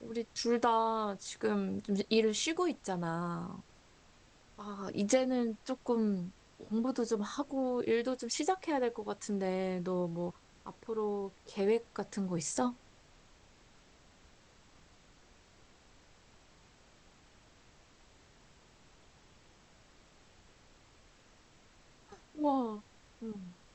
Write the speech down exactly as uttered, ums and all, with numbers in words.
우리 둘 다 지금 좀 일을 쉬고 있잖아. 아, 이제는 조금 공부도 좀 하고 일도 좀 시작해야 될 것 같은데, 너 뭐 앞으로 계획 같은 거 있어? 와, 응.